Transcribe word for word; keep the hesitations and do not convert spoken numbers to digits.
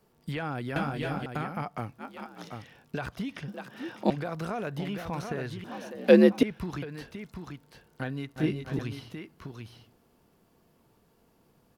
Il y a, il y a, il y a, il y a un, un. L'article, on gardera la dérive française. Un été pourri. Un été pourri. Un été pourri.